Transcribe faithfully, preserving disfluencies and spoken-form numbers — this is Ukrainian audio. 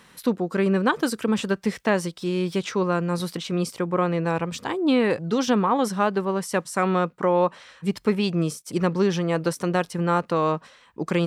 вступу України в НАТО, зокрема щодо тих тез, які я чула на зустрічі міністрів оборони на Рамштайні, дуже мало згадувалося саме про відповідність і наближення до стандартів НАТО України.